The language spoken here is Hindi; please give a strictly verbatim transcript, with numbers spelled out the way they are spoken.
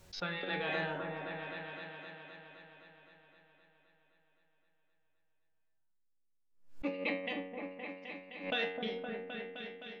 लगाया